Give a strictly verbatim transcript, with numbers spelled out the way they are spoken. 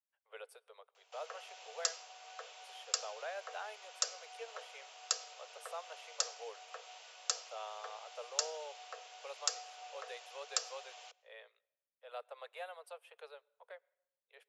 ולצאת במקביל. ואז מה שקורה זה שאתה אולי עדיין יוצא ומכיר נשים, אבל אתה שם נשים על הולד. אתה, אתה לא כל הזמן עוד דייט ועוד דייט ועוד דייט, אלא אתה מגיע למצב שכזה, אוקיי, יש